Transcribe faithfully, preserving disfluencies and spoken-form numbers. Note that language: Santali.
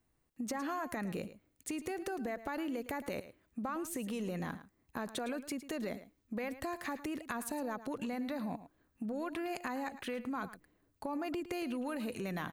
ᱡᱟᱦᱟᱸ ᱟᱠᱟᱱ ᱜᱮ, ᱪᱤᱛᱟᱹᱨ ᱫᱚ ᱵᱮᱯᱟᱨᱤ ᱞᱮᱠᱟᱛᱮ ᱵᱟᱝ ᱥᱤᱜᱤᱞ ᱞᱮᱱᱟ ᱟᱨ ᱪᱚᱞᱚᱛ ᱪᱤᱛᱟᱹᱨ ᱨᱮ ᱵᱮᱨᱛᱷᱟ ᱠᱷᱟᱹᱛᱤᱨ ᱟᱥᱟ ᱨᱟᱹᱯᱩᱫ ᱞᱮᱱ ᱨᱮᱦᱚᱸ ᱵᱳᱨᱰ ᱨᱮ ᱟᱭᱟᱜ ᱴᱨᱮᱰᱢᱟᱨᱠ ᱠᱚᱢᱮᱰᱤ ᱛᱮᱭ ᱨᱩᱣᱟᱹᱲ ᱦᱮᱡ ᱞᱮᱱᱟ ᱾